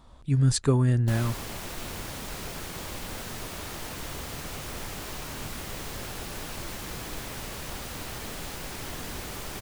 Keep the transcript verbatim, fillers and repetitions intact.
You must go in now.